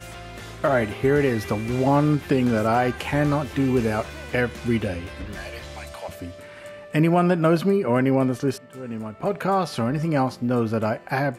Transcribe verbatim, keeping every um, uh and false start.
Alright, here it is, the one thing that I cannot do without every day, and that is my coffee. Anyone that knows me, or anyone that's listened to any of my podcasts or anything else, knows that I ab-